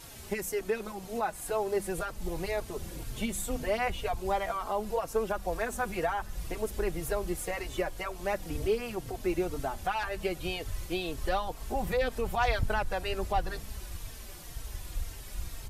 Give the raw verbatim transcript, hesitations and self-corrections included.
recebendo a ondulação nesse exato momento de sudeste, a, a ondulação já começa a virar, temos previsão de séries de até um metro e meio por período da tarde, Edinho, e então o vento vai entrar também no quadrante